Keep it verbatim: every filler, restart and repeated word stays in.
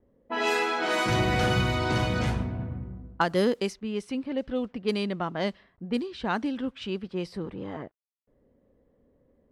අද S B S Sinhala ප්‍රවෘත්ති ගෙනෙන මම දිනේෂ් ආදිල් රුක්ෂී විජේසූරිය.